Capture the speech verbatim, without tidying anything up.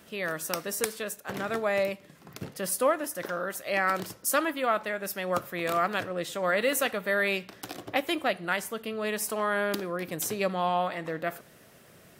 here. So this is just another way to store the stickers, and some of you out there, this may work for you. I'm not really sure. It is like a very, I think, like nice looking way to store them, where you can see them all, and they're definitely,